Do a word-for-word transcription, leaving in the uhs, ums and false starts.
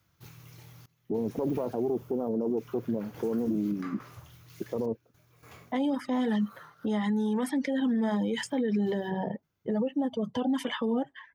ونتربط على طابور السمع ونبض صوتنا كمان الإشارات. أيوة فعلا، يعني مثلا كده لما يحصل لو احنا توترنا في الحوار